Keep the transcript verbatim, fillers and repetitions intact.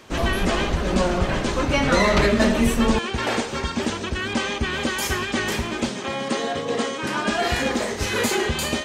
¿Por qué no?